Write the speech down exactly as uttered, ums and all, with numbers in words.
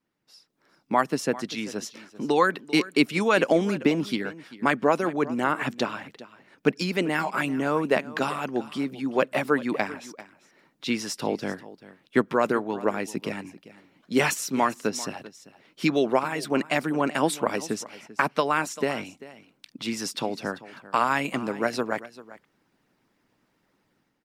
Martha said to Jesus, "Lord, if you had only been here, my brother would not have died. But even now I know that God will give you whatever you ask." Jesus told her, "Your brother will rise again." "Yes," Martha said, "he will rise when everyone else rises at the last day." Jesus told her, "I am the resurrection